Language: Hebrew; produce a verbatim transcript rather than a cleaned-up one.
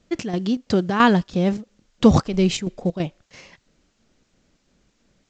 להגיד תודה על הכאב תוך כדי שהוא קורה.